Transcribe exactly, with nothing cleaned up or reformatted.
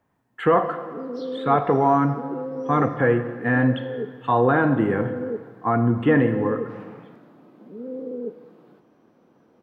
Truk, Satawan, Ponape, and Hollandia on New Guinea were